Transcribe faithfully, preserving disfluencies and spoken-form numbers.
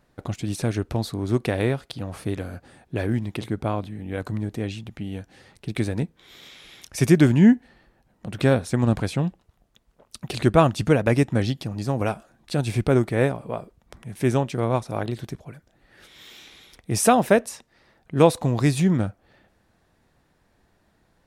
Quand je te dis ça, je pense aux O K R qui ont fait la, la une quelque part du, de la communauté Agile depuis quelques années. C'était devenu, en tout cas c'est mon impression, quelque part un petit peu la baguette magique en disant voilà, tiens tu fais pas d'O K R, bah, fais-en, tu vas voir, ça va régler tous tes problèmes. Et ça en fait, lorsqu'on résume